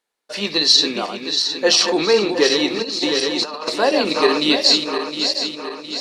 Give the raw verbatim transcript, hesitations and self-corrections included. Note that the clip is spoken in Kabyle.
ɣef yidles-nneɣ acku ma yenger yidles, ɣef ara inegren yid-s.